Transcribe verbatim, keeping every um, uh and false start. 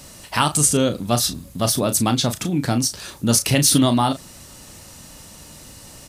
Härteste, was, was du als Mannschaft tun kannst. Und das kennst du normal